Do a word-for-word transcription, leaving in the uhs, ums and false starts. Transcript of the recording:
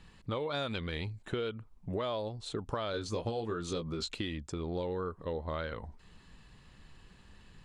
No enemy could well surprise the holders of this key to the lower Ohio.